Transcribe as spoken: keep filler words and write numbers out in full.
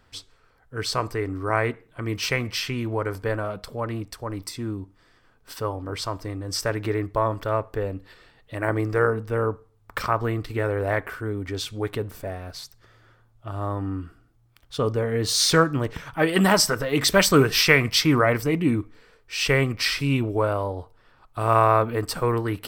or something, right? I mean, Shang-Chi would have been a twenty twenty-two film or something instead of getting bumped up. And, and I mean, they're they're cobbling together that crew just wicked fast. Um, so there is certainly, I mean, and that's the thing, especially with Shang-Chi, right? If they do Shang-Chi well, um, and totally